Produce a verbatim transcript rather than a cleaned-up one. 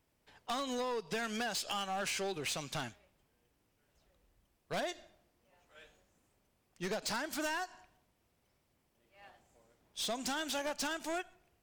unload their mess on our shoulders sometime. Right? You got time for that? Yes. Sometimes I got time for it.